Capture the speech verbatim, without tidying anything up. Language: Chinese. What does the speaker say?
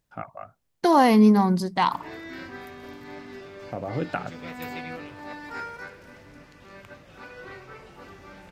好吧，对，你怎么知道？好吧，会打